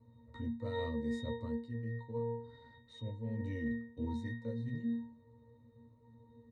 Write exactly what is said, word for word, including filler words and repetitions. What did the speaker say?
La plupart des sapins québécois sont vendus aux États-Unis.